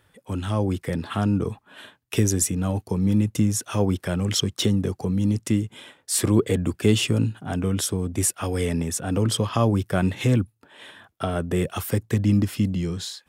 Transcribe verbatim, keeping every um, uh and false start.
on how we can handle cases in our communities, how we can also change the community through education and also this awareness, and also how we can help uh, the affected individuals